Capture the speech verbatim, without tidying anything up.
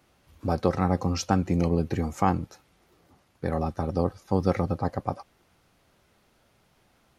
Va tornar a Constantinoble triomfant, però a la tardor fou derrotat a Capadòcia.